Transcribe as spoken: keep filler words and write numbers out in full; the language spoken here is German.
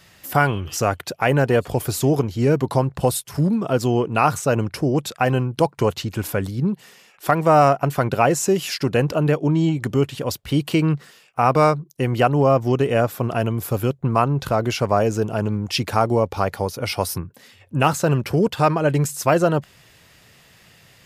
Fang, sagt einer der Professoren hier, bekommt posthum, also nach seinem Tod, einen Doktortitel verliehen. Fang war Anfang dreißig, Student an der Uni, gebürtig aus Peking, aber im Januar wurde er von einem verwirrten Mann tragischerweise in einem Chicagoer Parkhaus erschossen. Nach seinem Tod haben allerdings zwei seiner